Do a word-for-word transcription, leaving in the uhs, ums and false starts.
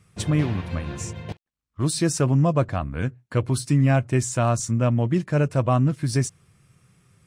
açmayı unutmayınız. Rusya Savunma Bakanlığı, Kapustin Yar test sahasında mobil kara tabanlı füzesi